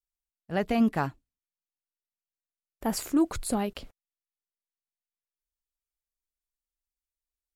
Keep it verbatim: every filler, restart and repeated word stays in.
Letenka. Das Flugzeug.